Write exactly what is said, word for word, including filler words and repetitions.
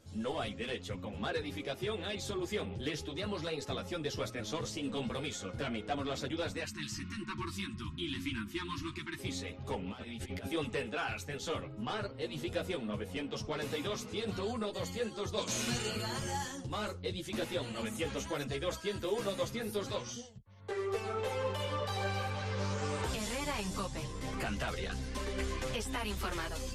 No hay derecho, con Mar Edificación hay solución. Le estudiamos la instalación de su ascensor sin compromiso. Tramitamos las ayudas de hasta el setenta por ciento y le financiamos lo que precise. Con Mar Edificación tendrá ascensor. Mar Edificación novecientos cuarenta y dos, ciento uno, doscientos dos. Mar Edificación novecientos cuarenta y dos, ciento uno, doscientos dos. Herrera en COPE. Cantabria. Estar informado.